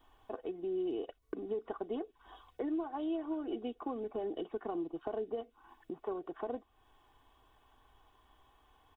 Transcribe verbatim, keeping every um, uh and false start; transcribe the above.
اللي للتقديم. المعايير هو اللي يكون مثلا الفكرة متفردة، مستوى تفرد